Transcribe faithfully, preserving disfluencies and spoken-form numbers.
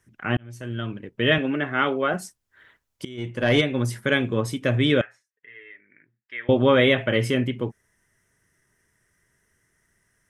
Ah, no me sale el nombre, pero eran como unas aguas que traían como si fueran cositas vivas, eh, que vos, vos veías, parecían tipo